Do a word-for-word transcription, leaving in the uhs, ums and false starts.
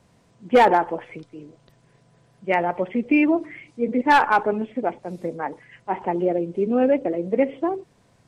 ya da positivo. Ya da positivo y empieza a ponerse bastante mal. Hasta el día veintinueve que la ingresan